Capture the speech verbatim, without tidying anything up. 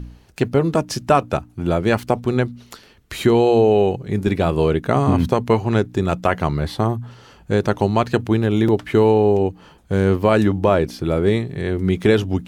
και παίρνουν τα τσιτάτα, δηλαδή αυτά που είναι πιο ιντρικαδόρικα, mm. αυτά που έχουν την ατάκα μέσα, ε, τα κομμάτια που είναι λίγο πιο ε, value bites, δηλαδή ε, μικρές,